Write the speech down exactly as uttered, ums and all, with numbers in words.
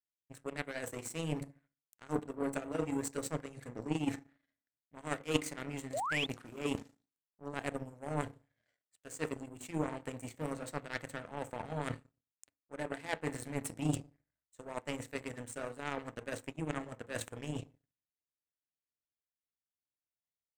whenever as they sing, I hope the words I love you is still something you can believe. My heart aches and I'm using this pain to create. Will I ever move on? Specifically with you, I don't think these feelings are something I can turn off or on. Whatever happens is meant to be. So while things figure themselves out, I want the best for you and I want the best for me.